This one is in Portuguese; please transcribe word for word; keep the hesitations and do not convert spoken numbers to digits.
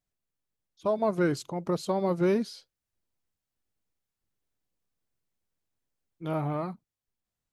Só uma vez, compra só uma vez. Aham.